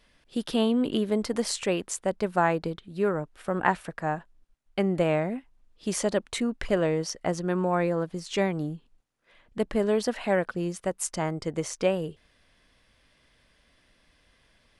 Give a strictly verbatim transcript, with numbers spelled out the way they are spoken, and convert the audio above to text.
He came even to the straits that divided Europe from Africa, and there he set up two pillars as a memorial of his journey, the Pillars of Heracles that stand to this day.